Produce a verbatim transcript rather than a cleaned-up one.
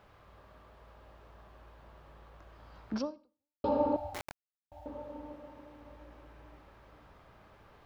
джой